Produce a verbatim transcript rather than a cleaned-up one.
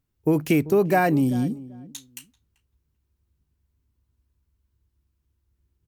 Òkè tó ga nìyí.